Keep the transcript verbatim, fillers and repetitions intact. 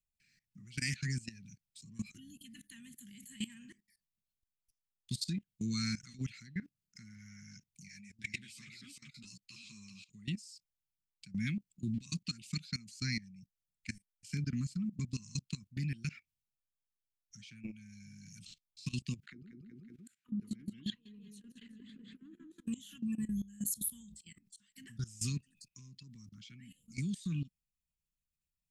مفيش اي حاجه زياده بصراحه. قول لي كده بتعمل طريقتها ايه عندك؟ بصي، هو اول حاجه آه يعني بجيب الفرخه الفرخه بقطعها كويس تمام، وبقطع الفرخه نفسها يعني كصدر مثلا، ببدا اقطع بين اللحم عشان آه الخلطه وكده تمام. نشرب من الصوصات يعني، صح كده؟ بالظبط، اه طبعا عشان يوصل